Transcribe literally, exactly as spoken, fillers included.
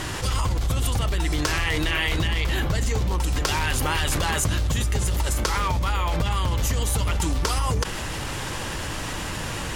Tout sur s'appelle les nine, nine, nine. Vas-y, augmente toutes tes bases, bases, bases. Jusqu'à ce que ça fasse bam, bam, bam. Tu en sauras tout, wow.